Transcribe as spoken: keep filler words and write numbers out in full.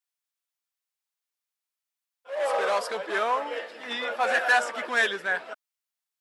Esperar os campeões e fazer festa aqui com eles, né?